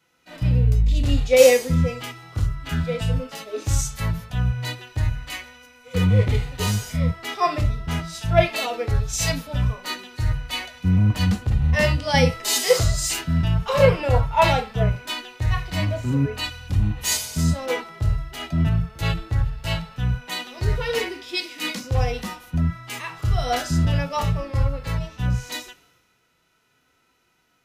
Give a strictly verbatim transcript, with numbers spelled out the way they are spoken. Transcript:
P B J everything. P B J someone's face. Comedy. Straight comedy. Simple comedy. And like, this is, I don't know, I like bread. Back number three. So, I'm kind of the kid who's like, at first, when I got home, I was like,